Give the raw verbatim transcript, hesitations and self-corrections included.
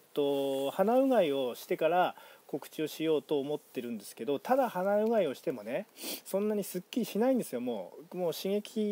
と鼻うがいをしてから告知をしようと思ってるんですけど、ただ鼻うがいをしてもねそんなにすっきりしないんですよ。もうもう刺激